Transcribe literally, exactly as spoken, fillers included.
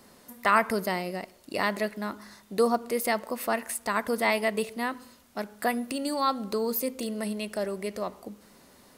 Start हो जाएगा। याद रखना, दो हफ्ते से आपको फ़र्क स्टार्ट हो जाएगा दिखना, और कंटिन्यू आप दो से तीन महीने करोगे तो आपको